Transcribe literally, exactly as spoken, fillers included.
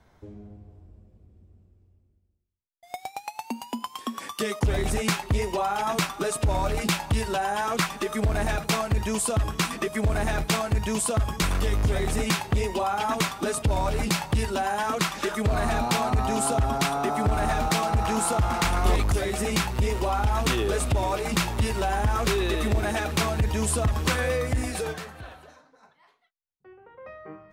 Get crazy, get wild, let's party, get loud. If you wanna have fun and do something, if you wanna have fun and do something, get crazy, get wild, let's party, get loud. If you wanna have fun and do something, if you wanna have fun and do something, get crazy, get wild, yeah. Let's party, get loud. Yeah. If you wanna have fun and do something crazy.